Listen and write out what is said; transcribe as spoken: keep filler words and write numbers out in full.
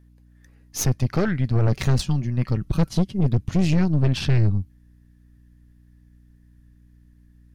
Cette école lui doit la création d'une école pratique et de plusieurs nouvelles chaires.